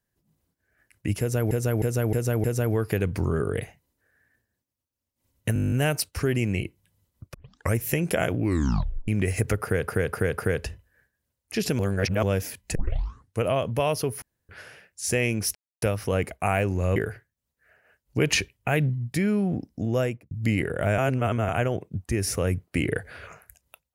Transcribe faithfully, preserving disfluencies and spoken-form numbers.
Because I because I because I because I because I work at a brewery. And that's pretty neat. I think I would seem to hypocrite crit crit crit just to learn my life to, but, uh, but also saying stuff like I love beer, which I do like beer. I I'm, I'm, I don't dislike beer.